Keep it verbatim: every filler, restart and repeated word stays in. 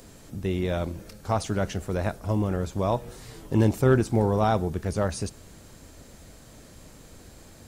the um, cost reduction for the ha homeowner as well. And then third, it's more reliable because our system